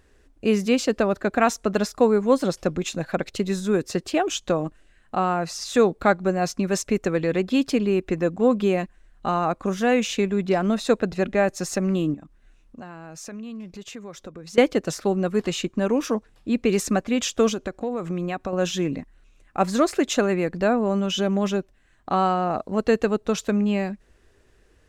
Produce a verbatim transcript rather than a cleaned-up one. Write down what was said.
И здесь это вот как раз подростковый возраст обычно характеризуется тем, что а, все, как бы нас ни воспитывали родители, педагоги, а, окружающие люди, оно все подвергается сомнению. А, сомнению для чего? Чтобы взять это, словно вытащить наружу и пересмотреть, что же такого в меня положили. А взрослый человек, да, он уже может а, вот это вот то, что мне